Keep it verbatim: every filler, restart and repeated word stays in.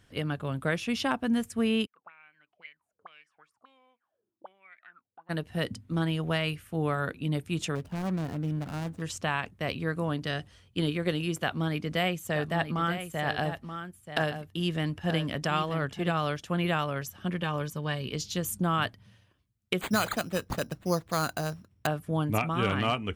Am I going grocery shopping this week? Buying the kids' clothes for school? Or am I going to put money away for, you know, future retirement? I mean, the odds are stacked that you're going to, you know, you're going to use that money today. So that, that mindset, today, so of, that mindset of, of even putting of a dollar or two dollars, twenty dollars, one hundred dollars away is just not, it's not something that's at the forefront of, of one's not, mind. Yeah, not in the